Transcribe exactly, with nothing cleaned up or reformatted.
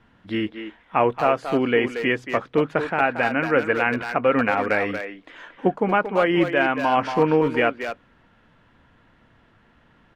دی او تاسو له اس پی اس پښتو څخه د نن ورځې لاند خبرونه اورئ. حکومت وايي د معاشونو زیات